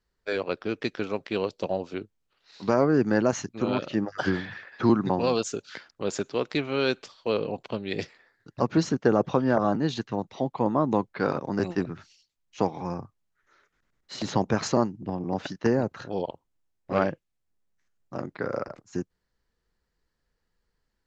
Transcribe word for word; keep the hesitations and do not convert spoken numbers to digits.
Il y aurait que quelques gens qui t'auront vu. Bah oui, mais là, c'est tout le monde Ouais. qui m'a vu. Tout le Ouais, monde. ouais, c'est ouais, c'est toi qui veux être euh, en premier. En plus, c'était la première année, j'étais en tronc commun, donc euh, on était Mhm. genre euh, six cents personnes dans l'amphithéâtre. Wow. Ouais. Ouais, donc euh, c'est